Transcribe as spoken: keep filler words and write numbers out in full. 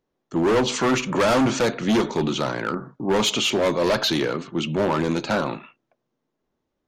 The world's first ground effect vehicle designer, Rostislav Alexeyev, was born in the town.